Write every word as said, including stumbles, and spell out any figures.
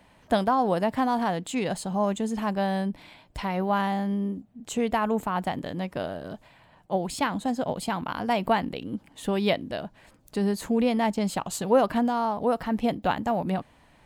等到我在看到他的剧的时候，就是他跟台湾去大陆发展的那个偶像，算是偶像吧，赖冠霖所演的，就是初恋那件小事。我有看到，我有看片段，但我没有